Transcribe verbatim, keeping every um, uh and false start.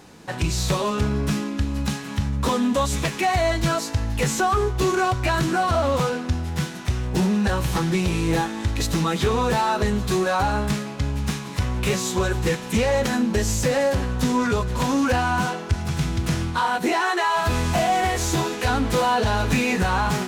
y sol, con dos pequeños que son tu rock and roll. Una familia que es tu mayor aventura. Qué suerte tienen de ser tu locura. Adriana, eres un canto a la vida.